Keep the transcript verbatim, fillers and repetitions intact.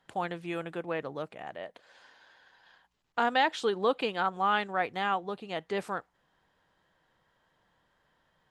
point of view and a good way to look at it. I'm actually looking online right now, looking at different